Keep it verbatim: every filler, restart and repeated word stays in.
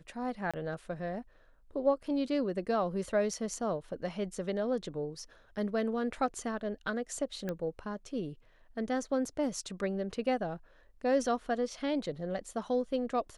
I've tried hard enough for her, but what can you do with a girl who throws herself at the heads of ineligibles, and when one trots out an unexceptionable parti, and does one's best to bring them together, goes off at a tangent and lets the whole thing drop